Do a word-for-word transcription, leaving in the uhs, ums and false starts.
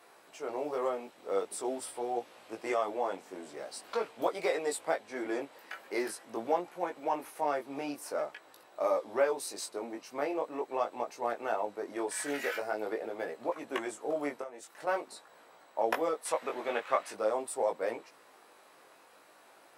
and all their own uh, tools for the D I Y enthusiast. Good. What you get in this pack, Julian, is the one point one five metre uh, rail system, which may not look like much right now, but you'll soon get the hang of it in a minute. What you do is, all we've done is clamped our worktop that we're going to cut today onto our bench.